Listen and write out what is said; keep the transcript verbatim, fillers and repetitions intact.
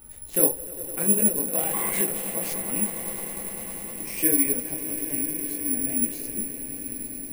So I'm going to go back to the first one to show you a couple of things in the menu system.